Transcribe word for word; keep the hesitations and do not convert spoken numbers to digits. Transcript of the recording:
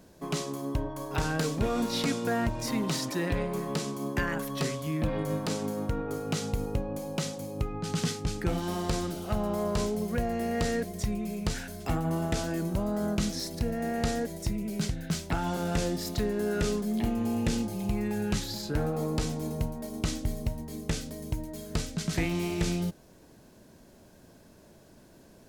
I want you back to stay after you gone already. I'm unsteady, I still need you so. Think